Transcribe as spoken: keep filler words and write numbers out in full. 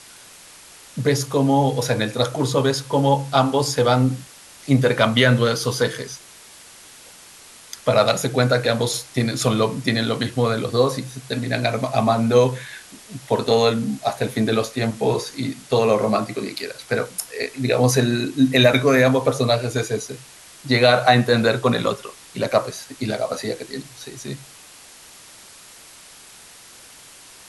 ves cómo, o sea, en el transcurso ves cómo ambos se van intercambiando esos ejes para darse cuenta que ambos tienen, son lo, tienen lo mismo de los dos y se terminan amando por todo el, hasta el fin de los tiempos y todo lo romántico que quieras. Pero, eh, digamos, el, el arco de ambos personajes es ese, llegar a entender con el otro y la, capac- y la capacidad que tienen. Sí, sí.